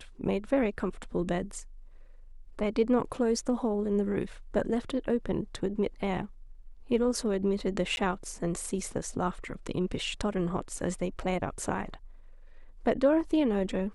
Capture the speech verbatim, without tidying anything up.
made very comfortable beds. They did not close the hole in the roof, but left it open to admit air. It also admitted the shouts and ceaseless laughter of the impish Tottenhots as they played outside. But Dorothy and Ojo,